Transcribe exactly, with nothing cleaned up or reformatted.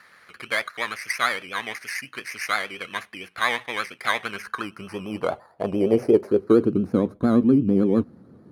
The Quebec form a society, almost a secret society, that must be as powerful as the Calvinist clique in Geneva, and the initiates refer to themselves proudly, male or